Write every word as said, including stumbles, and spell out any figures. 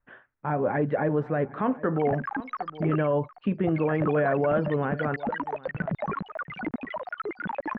I, I, I was like comfortable, you know, keeping going the way I was. When I got